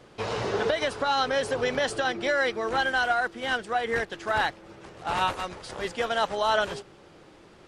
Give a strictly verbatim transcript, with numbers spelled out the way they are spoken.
The biggest problem is that we missed on gearing. We're running out of R P Ms right here at the track. Um, so he's given up a lot on the